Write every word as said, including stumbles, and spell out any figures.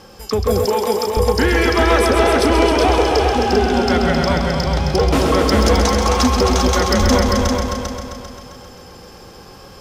Tô com fogo, viva essa chuva!